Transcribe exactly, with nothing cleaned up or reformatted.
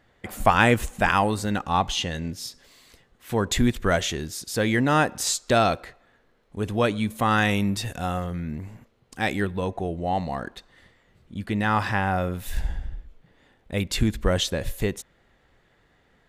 like five thousand options for toothbrushes. So you're not stuck with what you find um, at your local Walmart. You can now have a toothbrush that fits